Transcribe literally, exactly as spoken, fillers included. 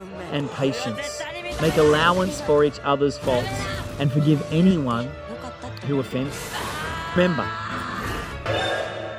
and patience. Make allowance for each other's faults and forgive anyone who offends you. Remember,